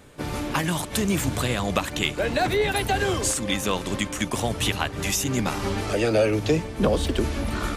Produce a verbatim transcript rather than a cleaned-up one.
Alors tenez-vous prêts à embarquer. Le navire est à nous! Sous les ordres du plus grand pirate du cinéma. Rien à ajouter? Non, c'est tout.